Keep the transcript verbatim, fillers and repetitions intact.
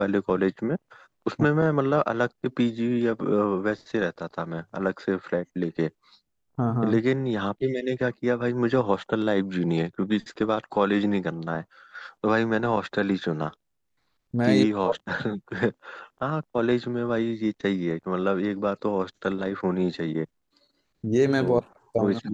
पहले कॉलेज में, उसमें मैं मतलब अलग से पीजी या अ, वैसे रहता था, मैं अलग से फ्लैट लेके। हाँ हाँ। लेकिन यहाँ पे मैंने क्या किया भाई, मुझे हॉस्टल लाइफ जीनी है क्योंकि इसके बाद कॉलेज नहीं करना है, तो भाई मैंने हॉस्टल ही चुना मैं ये कि हॉस्टल हाँ, कॉलेज में भाई ये चाहिए कि मतलब एक बार तो हॉस्टल लाइफ होनी ही चाहिए। ये मैं तो बहुत करता वो हूँ इस ना।